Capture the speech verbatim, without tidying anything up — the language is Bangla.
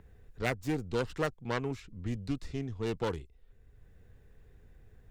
রাজ্যের দশ লাখ মানুষ বিদ্যুৎহীন হয়ে পড়ে।